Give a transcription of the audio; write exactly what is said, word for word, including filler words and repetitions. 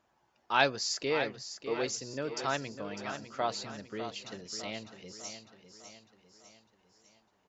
I was scared, I was scared but wasted no time in going out and crossing the bridge to the sand pits.